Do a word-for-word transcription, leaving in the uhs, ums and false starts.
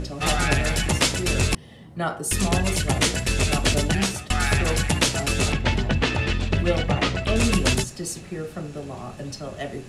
until half disappeared. Not the smallest rider, not the least stroke of will by any means disappear from the law until everything